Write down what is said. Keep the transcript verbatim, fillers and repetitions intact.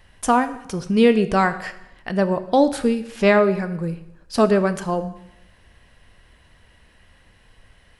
Time it was nearly dark, and they were all three very hungry, so they went home.